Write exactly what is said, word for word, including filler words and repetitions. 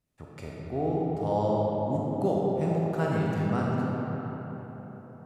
좋겠고 더 웃고 행복한 일들만